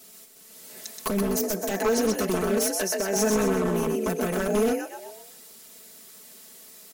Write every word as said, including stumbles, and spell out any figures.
Com en espectacles anteriors, es basen en una paròdia